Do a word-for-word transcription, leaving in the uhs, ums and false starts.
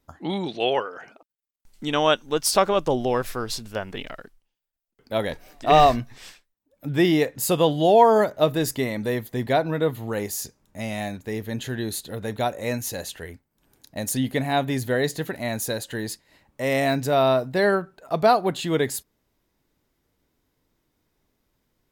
Ooh, lore. You know what? Let's talk about the lore first, then the art. Okay. Um, the so the lore of this game, they've they've gotten rid of race and they've introduced, or they've got ancestry, and so you can have these various different ancestries, and uh, they're about what you would expect.